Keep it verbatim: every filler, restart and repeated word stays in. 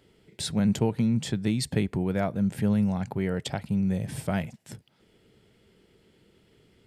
when talking to these people without them feeling like we are attacking their faith.